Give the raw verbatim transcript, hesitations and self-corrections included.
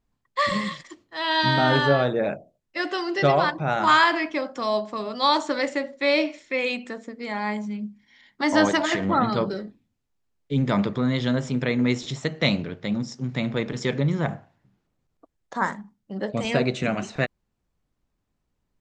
Mas Ah, olha, eu tô muito animada. topa. Claro que eu topo. Nossa, vai ser perfeito essa viagem. Mas você vai Ótimo. Então, quando? então, tô planejando assim para ir no mês de setembro. Tem um, um tempo aí para se organizar. Tá, ainda tenho. Consegue tirar umas férias?